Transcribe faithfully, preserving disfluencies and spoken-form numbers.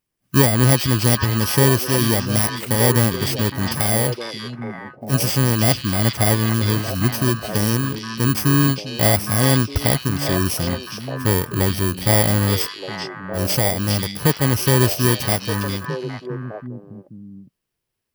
Yeah, we had some examples in the show this year. You had Matt Farah with the Smoking Tower. Interestingly enough, monetizing his YouTube fame into a high-end parking solution for luxury car owners. We saw Amanda Cook on the show this year talking